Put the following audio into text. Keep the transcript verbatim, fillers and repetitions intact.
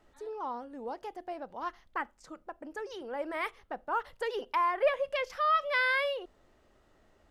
จริงเหรอหรือว่าแกจะไปแบบว่าตัดชุดแบบเป็นเจ้าหญิงเลยไหมแบบว่าเจ้าหญิงแอเรียลที่แกชอบไง